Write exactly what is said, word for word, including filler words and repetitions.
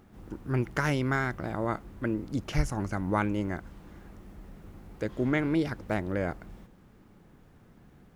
มันใกล้มากแล้วอะมันอีกแค่สองสามวันเองอะแต่กูแม่งไม่อยากแต่งเลยอะ